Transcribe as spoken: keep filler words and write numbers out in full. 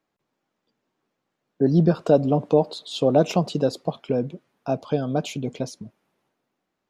Le Libertad l'emporte sur l'Atlántida Sport Club après un match de classement.